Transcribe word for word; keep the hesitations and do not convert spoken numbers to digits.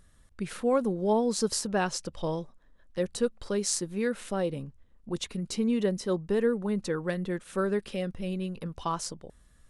Before the walls of Sebastopol, there took place severe fighting, which continued until bitter winter rendered further campaigning impossible.